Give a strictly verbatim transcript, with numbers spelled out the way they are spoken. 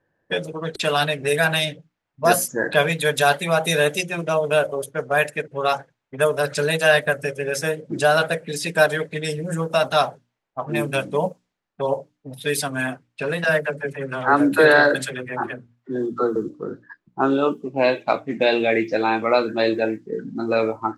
फिर तो कोई चलाने देगा नहीं। बस अच्छा। कभी जो जाती वाती रहती थी उधर उधर, तो उस पर बैठ के थोड़ा इधर उधर चले जाया करते थे, जैसे ज्यादातर कृषि कार्यों के लिए यूज होता था अपने उधर, तो तो उसी समय चले जाया करते थे इधर उधर, हम तो खेत वेत यार, में चले गए हाँ, फिर। बिल्कुल बिल्कुल। हम लोग तो खैर काफी बैलगाड़ी चलाए, बड़ा बैलगाड़ी से मतलब हाँ